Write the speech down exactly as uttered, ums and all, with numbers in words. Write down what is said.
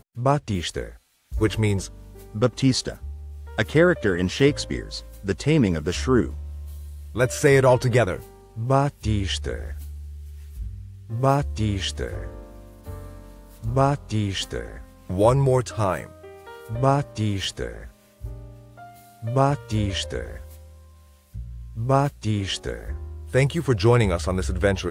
Batista, which means Baptista, a character in Shakespeare's The Taming of the Shrew. Let's say it all together. Batista. Batista. Batista. One more time. Batista. Batista. Batista. Thank you for joining us on this adventure